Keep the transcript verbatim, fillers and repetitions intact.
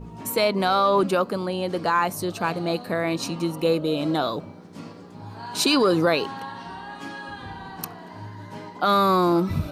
said no jokingly, and the guy still tried to make her, and she just gave in. No, she was raped. Um